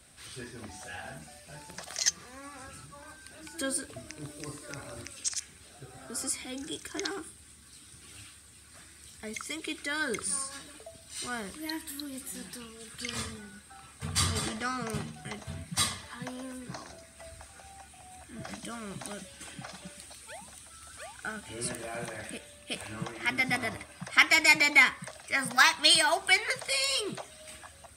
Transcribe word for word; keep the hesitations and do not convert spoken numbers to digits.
You say it's gonna be sad? Does it? Does his head get cut off? I think it does. What? We have to wait until again. No, we don't. I, I don't know. I don't, but... Okay, so... Hey, hey, ha-da-da-da-da. Ha-da-da-da-da. Just let me open the thing!